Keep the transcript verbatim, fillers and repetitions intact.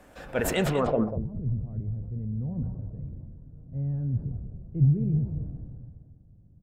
But its influence on the Republican Party has been enormous, I think. And it really has